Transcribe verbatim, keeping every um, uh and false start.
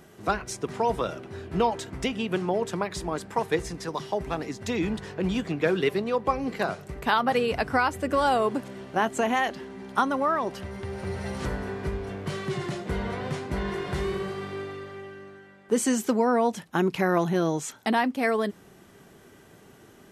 That's the proverb. Not dig even more to maximise profits until the whole planet is doomed and you can go live in your bunker. Comedy across the globe. That's ahead on The World. This is The World. I'm Carol Hills. And I'm Carolyn.